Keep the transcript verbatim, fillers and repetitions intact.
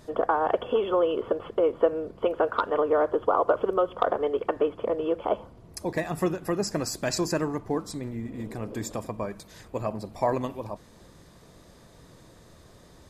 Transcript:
and uh, occasionally some some things on continental Europe as well. But for the most part, I'm in the I'm based here in the U K. Okay, and for the, for this kind of special set of reports, I mean, you, you kind of do stuff about what happens in Parliament, what happens.